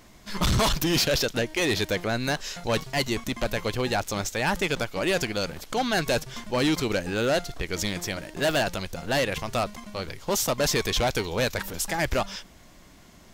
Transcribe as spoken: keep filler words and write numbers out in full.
Ha ti is esetleg kérdésetek lenne, vagy egyéb tippetek, hogy hogy játszom ezt a játékot, akkor írjatok ide arra egy kommentet, vagy YouTube-ra egy levelet, pedig az e-mail címre egy levelet, amit a leírásban talált, vagy hosszabb beszélt, és vártok, hogy vegyetek fel Skype-ra.